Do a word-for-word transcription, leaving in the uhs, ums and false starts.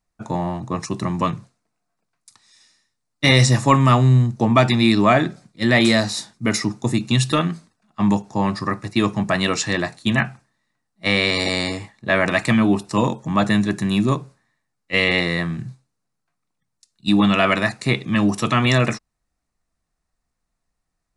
con, con su trombón. Eh, se forma un combate individual, Elias versus Kofi Kingston, ambos con sus respectivos compañeros en la esquina. Eh, la verdad es que me gustó, combate entretenido. Eh, y bueno, la verdad es que me gustó también el resultado.